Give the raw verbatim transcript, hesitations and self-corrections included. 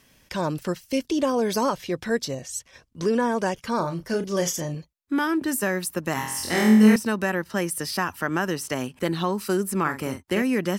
com for fifty dollars off your purchase. Blue Nile dot com, code LISTEN. Mom deserves the best, and there's no better place to shop for Mother's Day than Whole Foods Market. They're your destination.